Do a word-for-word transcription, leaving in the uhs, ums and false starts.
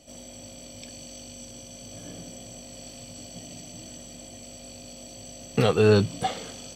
No, the